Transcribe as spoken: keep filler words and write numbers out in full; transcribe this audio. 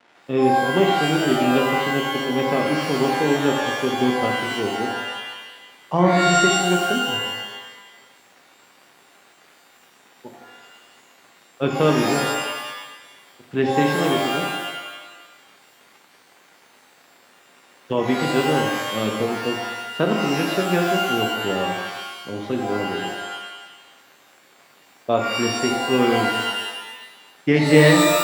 Evet ama işte ne dediğimde seçenekleri mesela üç olursa olacak. Mesela dört artık oldu. Aa bir seçim görsün mü? E tabii. PlayStation'a götürün. Tabii ki canım. Ha, tabii tabii. Sen de projeksiyon gerçek mi yok ya? Olsa güzel olur. Bak PlayStation böyle. Gece